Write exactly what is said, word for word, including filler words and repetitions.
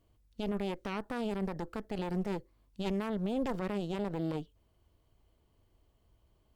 என்னுடைய தாத்தா இறந்த துக்கத்திலிருந்து என்னால் மீண்டு வர இயலவில்லை.